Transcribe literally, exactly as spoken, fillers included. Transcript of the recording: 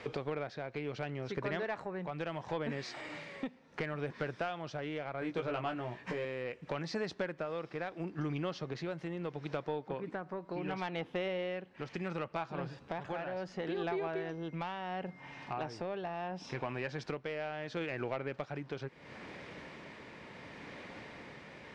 ¿Te acuerdas aquellos años sí, que cuando, teníamos, era joven. cuando éramos jóvenes, que nos despertábamos ahí agarraditos de la mano, eh, con ese despertador que era un luminoso, que se iba encendiendo poquito a poco? Poquito a poco, un los, amanecer. Los trinos de los pájaros. Los pájaros, el pío, agua pío, pío. del mar, Ay, las olas. Que cuando ya se estropea eso, en lugar de pajaritos...